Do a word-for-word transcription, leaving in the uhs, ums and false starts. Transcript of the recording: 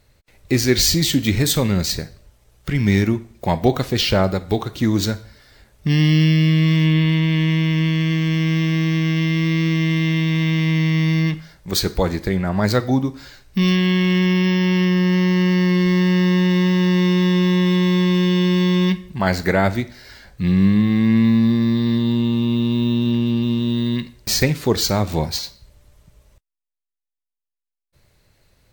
Exercício de ressonância. Primeiro, com a boca fechada, boca que usa. Você pode treinar mais agudo. Mais grave. Sem forçar a voz.